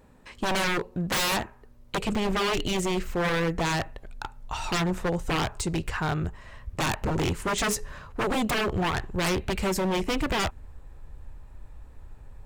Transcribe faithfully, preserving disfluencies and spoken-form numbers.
You know, that it can be very easy for that harmful thought to become that belief, which is what we don't want, right? Because when we think about